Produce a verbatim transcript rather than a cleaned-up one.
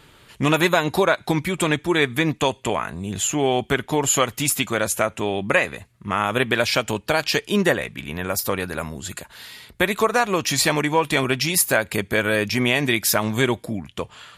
Non aveva ancora compiuto neppure ventotto anni. Il suo percorso artistico era stato breve, ma avrebbe lasciato tracce indelebili nella storia della musica. Per ricordarlo ci siamo rivolti a un regista che per Jimi Hendrix ha un vero culto.